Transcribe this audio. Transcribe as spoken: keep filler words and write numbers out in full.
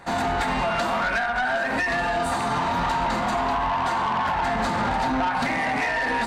I can't get it.